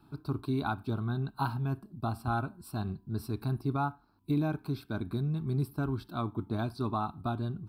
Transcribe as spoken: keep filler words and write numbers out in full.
تركي أب جرمن أحمد باسار سن مس كنتيبا إلر كشبرغن منستر وشت أو قدايات زوبا بادن